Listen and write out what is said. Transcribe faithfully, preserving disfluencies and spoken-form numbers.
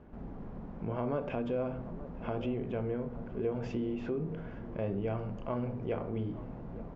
Mohamed Taji Haji Jamil Leong Yee Soo and Yang Ng Yak Whee